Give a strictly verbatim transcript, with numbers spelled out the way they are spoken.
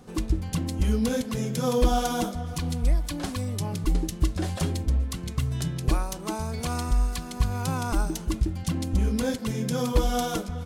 You make me go out.